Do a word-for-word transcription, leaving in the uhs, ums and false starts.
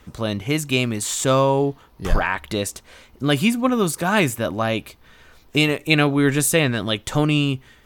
disciplined. His game is so yeah. practiced. Like, he's one of those guys that, like, you know, you know, we were just saying that, like, Tony